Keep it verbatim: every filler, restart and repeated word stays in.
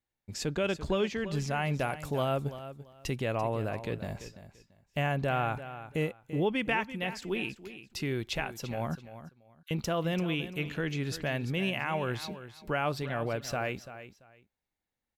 So go to so closure design dot club to get all of that goodness. And uh, it, we'll be back next week to chat some more. Until then, we encourage you to spend many hours browsing our website